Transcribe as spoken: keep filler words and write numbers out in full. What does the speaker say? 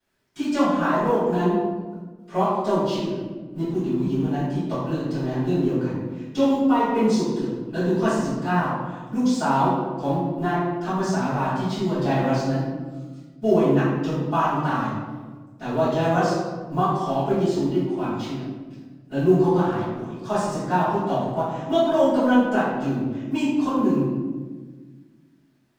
ที่เจ้าหายโรคนั้นเพราะเจ้าเชื่อนี่พูดถึงผู้หญิงคนนั้นที่ตกเลือดใช่ไหมเรื่องเดียวกันจงไปเป็นสุขเถิดแล้วดูข้อสี่สิบเก้าลูกสาวของนายธรรมสาราที่ชื่อว่าไจรัสนั้นป่วยหนักจนปางตายแต่ว่าไจรัสมาขอพระเยซูด้วยความเชื่อและลูกเขาก็หายป่วยข้อสี่สิบเก้าพูดต่อบอกว่าเมื่อพระองค์กำลังตรัสอยู่มีคนหนึ่ง